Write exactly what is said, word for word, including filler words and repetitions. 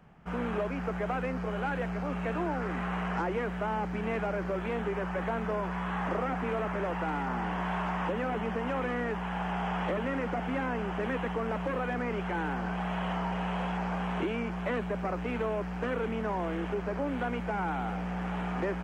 Un globito que va dentro del área, que busca Edu. Ahí está Pineda resolviendo y despejando rápido la pelota. Señoras y señores, el Nene Sapián se mete con la porra de América. Y este partido terminó en su segunda mitad.